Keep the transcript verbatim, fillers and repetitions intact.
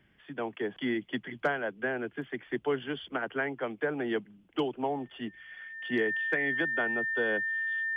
Donc, ce qui est, qui est trippant là-dedans, là, c'est que c'est pas juste Matlang comme tel, mais il y a d'autres mondes qui, qui, euh, qui s'invitent dans notre... Euh,